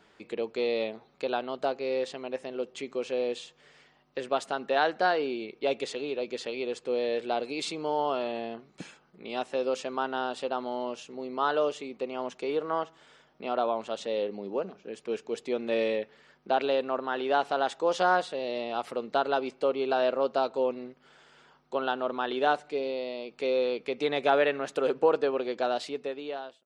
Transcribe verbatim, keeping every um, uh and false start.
Y creo que, que la nota que se merecen los chicos es, es bastante alta y, y hay que seguir, hay que seguir. Esto es larguísimo, eh, ni hace dos semanas éramos muy malos y teníamos que irnos, ni ahora vamos a ser muy buenos. Esto es cuestión de darle normalidad a las cosas, eh, afrontar la victoria y la derrota con, con la normalidad que, que, que tiene que haber en nuestro deporte, porque cada siete días...